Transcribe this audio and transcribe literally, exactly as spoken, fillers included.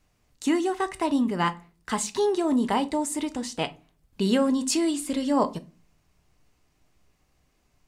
給与ファクタリングは貸金業に該当するとして、利用に注意するよう。